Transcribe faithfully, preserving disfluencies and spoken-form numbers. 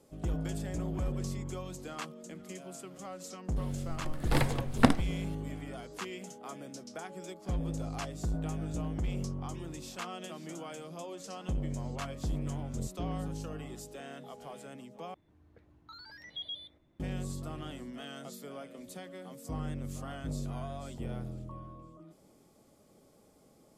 Yo, bitch ain't no well, but she goes down, and people surprised some profound. For me, we V I P. I'm in the back of the club with the ice. Diamonds on me, I'm really shining. Tell me why your hoe is trying to be my wife. She know I'm a star, so shorty is stand. I pause any bar. Hands down on your man. I feel like I'm Tekka. I'm flying to France. Oh yeah.